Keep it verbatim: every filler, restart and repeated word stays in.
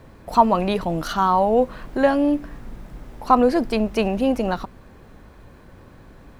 ความหวังดีของเขาเรื่องความรู้สึกจริงๆที่จริงๆแล้วเขา